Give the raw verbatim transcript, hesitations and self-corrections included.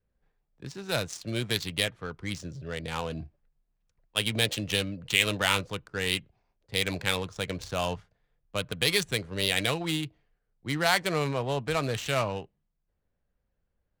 This is as smooth as you get for a preseason right now, and like you mentioned, Jim, Jaylen Brown's looked great. Tatum kind of looks like himself. But the biggest thing for me, I know we we ragged on him a little bit on this show.